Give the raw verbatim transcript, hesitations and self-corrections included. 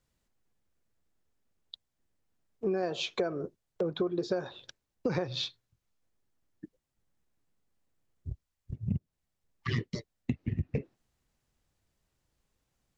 ماشي كمل. انت بتقول لي سهل. ماشي.